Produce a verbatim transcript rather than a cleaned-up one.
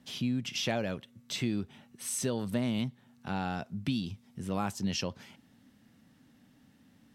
huge shout out to Sylvain, uh, B is the last initial.